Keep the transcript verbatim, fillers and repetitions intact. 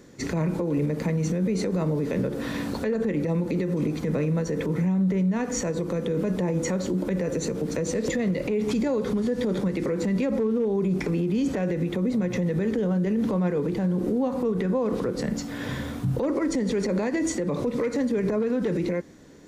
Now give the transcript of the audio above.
გარკვეული მექანიზმები ისევ გამოვიყენოთ. ყველაფერი დამოკიდებული იქნება იმაზე, თუ რამდენად საზოგადოება დაიცავს უკვე დაწესებულ წესებს. ჩვენ ერთი და ოთხმოცდათოთხმეტი პროცენტია ბოლო ორი კვირის დადებითობის მაჩვენებელი დღევანდელი მდგომარეობით, ანუ უახლოვდება ორ პროცენტს. ორ პროცენტს როცა გადაცდება, ხუთ პროცენტს ვერ დაველოდებით.